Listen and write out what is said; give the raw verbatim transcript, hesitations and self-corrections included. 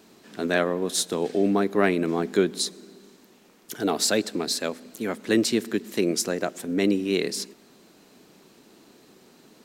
and there I will store all my grain and my goods. And I'll say to myself, you have plenty of good things laid up for many years.